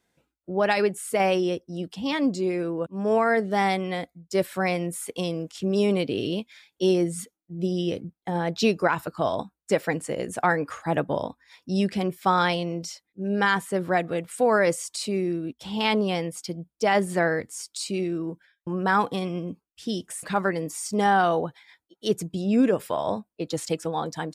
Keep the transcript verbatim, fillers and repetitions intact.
What I would say you can do more than difference in community is the uh, geographical differences are incredible. You can find massive redwood forests to canyons to deserts to mountain peaks covered in snow. It's beautiful. It just takes a long time